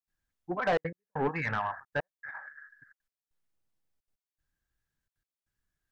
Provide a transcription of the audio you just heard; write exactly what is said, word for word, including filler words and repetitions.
Scuba diving हो रही है ना वहाँ पे?